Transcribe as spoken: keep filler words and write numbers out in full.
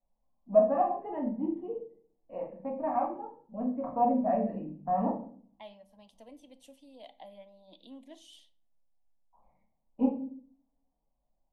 بس انا ممكن اديكي آه، فكره عامه وانتي اختاري انت عايزه ايه، فاهمه؟ ايوه فهماكي. طب انتي بتشوفي آه، يعني انجلش؟